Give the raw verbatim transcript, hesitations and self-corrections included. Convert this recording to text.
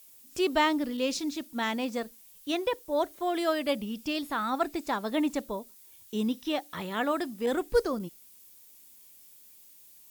Bank relationship manager എന്റെ പോർട്ട്ഫോളിയോയുടെ details ആവർത്തിച്ച് അവഗണിച്ചപ്പോ എനിക്ക് അയാളോട് വെറുപ്പ് തോന്നി.